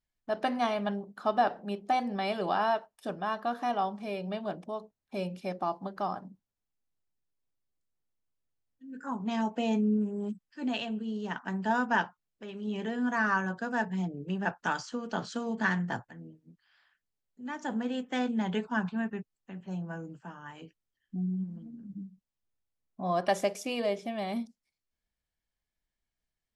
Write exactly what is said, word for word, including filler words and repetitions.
แล้วเป็นไงมันเขาแบบมีเต้นไหมหรือว่าส่วนมากก็แค่ร้องเพลงไม่เหมือนพวกเพลงเคป๊อปเมื่อก่อนมันออกแนวเป็นคือในเอ็มวีอ่ะมันก็แบบไปมีเรื่องราวแล้วก็แบบเห็นมีแบบต่อสู้ต่อสู้กันแต่มันน่าจะไม่ได้เต้นนะด้วยความที่มันเป็นเป็นเพลง Maroon ไฟว์อือืมมโอ้แต่เซ็กซี่เลยใช่ไหม